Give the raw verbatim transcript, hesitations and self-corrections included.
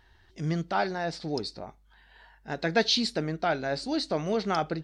ментальное свойство. Тогда чисто ментальное свойство можно определить